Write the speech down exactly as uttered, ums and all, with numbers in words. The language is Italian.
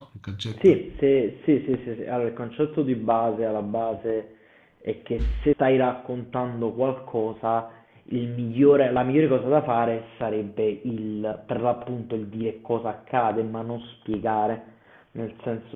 il concetto. Sì, sì, sì, sì, sì, sì. Allora, il concetto di base, alla base, è che se stai raccontando qualcosa, il migliore- la migliore cosa da fare sarebbe il, per l'appunto il dire cosa accade, ma non spiegare. Nel senso